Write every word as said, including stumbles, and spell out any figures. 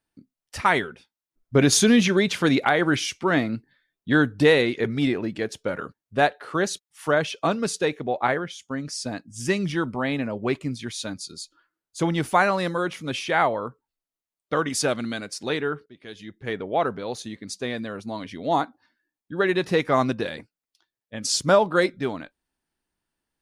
tired. But as soon as you reach for the Irish Spring, your day immediately gets better. That crisp, fresh, unmistakable Irish Spring scent zings your brain and awakens your senses. So when you finally emerge from the shower thirty-seven minutes later, because you pay the water bill so you can stay in there as long as you want, you're ready to take on the day and smell great doing it.